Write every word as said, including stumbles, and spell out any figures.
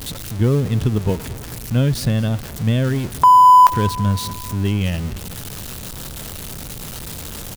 Go into the book. No Santa. Merry Christmas. The end.